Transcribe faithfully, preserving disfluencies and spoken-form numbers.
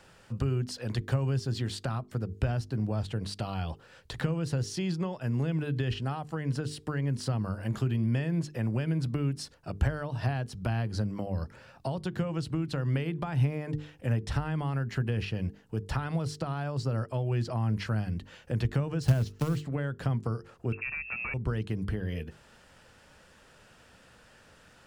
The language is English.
boots, and Tecovas is your stop for the best in Western style. Tecovas has seasonal and limited edition offerings this spring and summer, including men's and women's boots, apparel, hats, bags, and more. All Tecovas boots are made by hand in a time-honored tradition with timeless styles that are always on trend. And Tecovas has first wear comfort with no break-in period.